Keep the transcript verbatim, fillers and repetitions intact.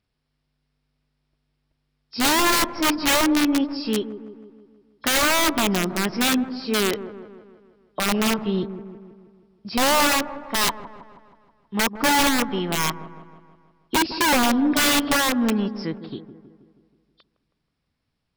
じゅうがつじゅうににち火曜日の午前中およびじゅうよっか木曜日は医師院外業務につき